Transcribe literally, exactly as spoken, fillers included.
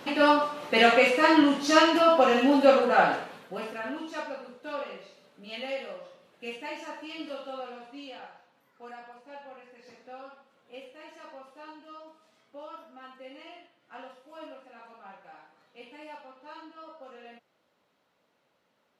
pero que están luchando por el mundo rural. Vuestra lucha, productores, mieleros, que estáis haciendo todos los días por apostar por este sector, estáis apostando por mantener a los pueblos de la comarca, estáis apostando por el